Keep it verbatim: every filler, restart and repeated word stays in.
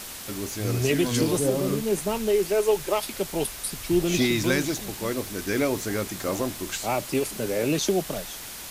Не бе, чуда се дали, не знам, не е излезал графика, просто се чуда дали ще... Ще излезе спокойно в неделя, от сега ти казвам, тук ще... А, ти в неделя ли ще го правиш?